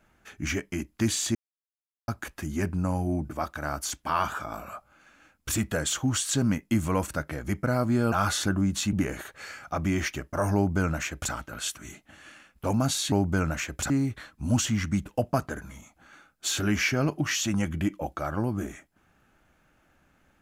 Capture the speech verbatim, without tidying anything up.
že i ty si akt jednou dvakrát spáchal. Při té schůzce mi Ivlov také vyprávěl následující běh, aby ještě prohloubil naše přátelství. Tomas hloubil naše přátelství, musíš být opatrný. Slyšel už si někdy o Karlovi?